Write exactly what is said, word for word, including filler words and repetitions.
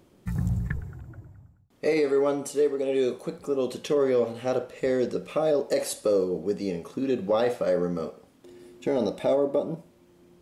Hey everyone, today we're going to do a quick little tutorial on how to pair the Pyle Expo with the included Wi-Fi remote. Turn on the power button,